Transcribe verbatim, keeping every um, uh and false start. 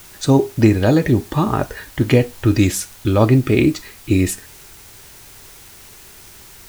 So the relative path to get to this login page is